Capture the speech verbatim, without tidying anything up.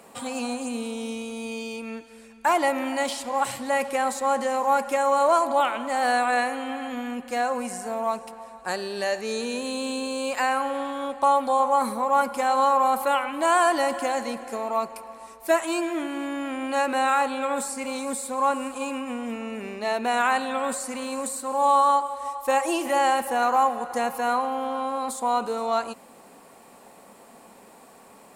الرحيم ألم نشرح لك صدرك ووضعنا عنك وزرك الذي أنقض ظهرك ورفعنا لك ذكرك فإن مع العسر يسرا إن مع العسر يسرا فإذا فرغت فانصب.